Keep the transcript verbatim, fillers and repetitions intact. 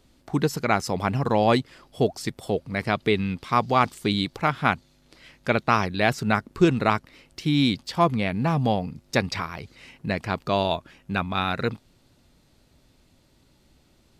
พุทธศักราชสองพันห้าร้อยหกสิบหกนะครับเป็นภาพวาดฝีพระหัตถ์กระต่ายและสุนัขเพื่อนรักที่ชอบแงนหน้ามองจันฉายนะครับก็นำมาเริ่ม